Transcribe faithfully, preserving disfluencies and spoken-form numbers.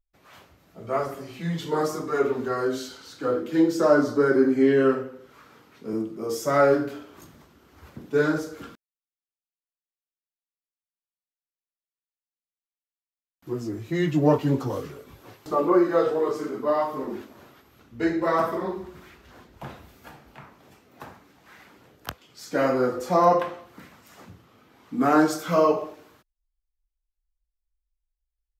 And that's the huge master bedroom, guys. It's got a king size bed in here, a, a side desk with a huge walk-in closet. So I know you guys want to see the bathroom. Big bathroom. It's got a tub, nice tub.